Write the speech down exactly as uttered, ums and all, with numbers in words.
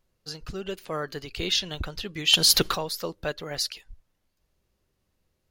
It was included for her dedication and contributions to coastal pet rescue.